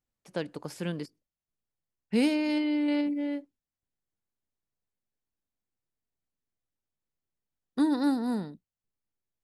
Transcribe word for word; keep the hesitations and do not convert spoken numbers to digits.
てたりとかするんです。へえ。うんうんうん。